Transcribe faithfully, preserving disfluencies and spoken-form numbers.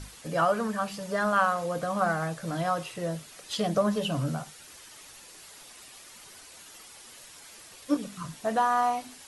聊了这么长时间了，我等会儿可能要去吃点东西什么的。嗯，好，拜拜。